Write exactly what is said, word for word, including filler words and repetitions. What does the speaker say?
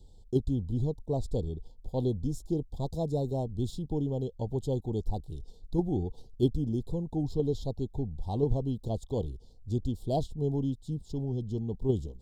এটির বৃহৎ ক্লাস্টারের ফলে ডিস্কের ফাঁকা জায়গা বেশি পরিমাণে অপচয় করে থাকে, তবুও এটি লেখন কৌশলের সাথে খুব ভালোভাবেই কাজ করে, যেটি ফ্ল্যাশ মেমোরি চিপসমূহের জন্য প্রয়োজন।